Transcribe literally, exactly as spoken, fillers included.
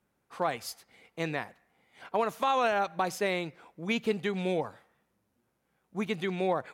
Christ in that. I want to follow that up by saying we can do more. We can do more.